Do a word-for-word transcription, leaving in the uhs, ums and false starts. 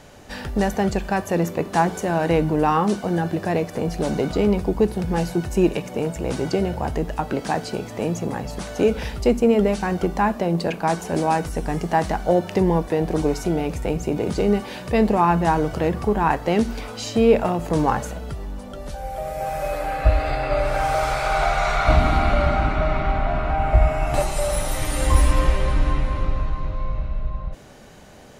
De asta încercați să respectați regula în aplicarea extensiilor de gene. Cu cât sunt mai subțiri extensiile de gene, cu atât aplicați și extensii mai subțiri. Ce ține de cantitate, încercați să luați cantitatea optimă pentru grosimea extensiei de gene pentru a avea lucrări curate și uh, frumoase.